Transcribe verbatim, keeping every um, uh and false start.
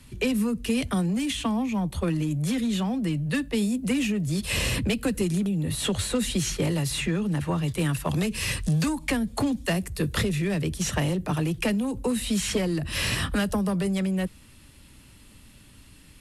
évoqué un échange entre les dirigeants des deux pays dès jeudi. Mais côté libre, une source officielle assure n'avoir été informée d'aucun contact prévu avec Israël par les canaux officiels. En attendant, Benjamin